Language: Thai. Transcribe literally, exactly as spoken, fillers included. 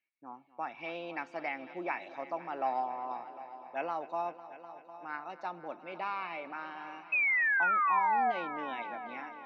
เนาะ ปล่อยให้นักแสดงผู้ใหญ่เขาต้องมารอ แล้วเราก็ มาก็จำบทไม่ได้ มาอ๊อง ๆ เหนื่อย ๆ แบบเนี้ย